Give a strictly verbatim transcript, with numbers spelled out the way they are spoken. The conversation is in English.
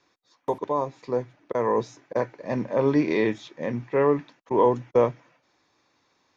Scopas left Paros at an early age and traveled throughout the